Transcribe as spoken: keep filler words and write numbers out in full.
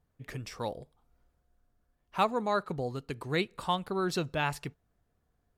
control. How remarkable that the great conquerors of basketball